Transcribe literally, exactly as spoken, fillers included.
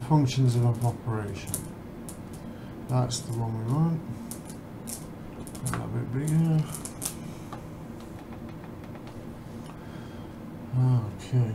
Functions of operation. That's the one we want. A little bit bigger. Okay.